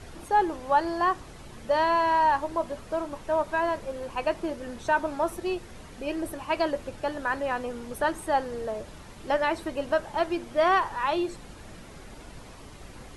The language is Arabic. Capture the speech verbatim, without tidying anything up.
مسلسل ولا ده هما بيختاروا المحتوى فعلا الحاجات اللي في الشعب المصري بيلمس الحاجة اللي بتتكلم عنه. يعني مسلسل لن اعيش في جلباب ابي ده عايش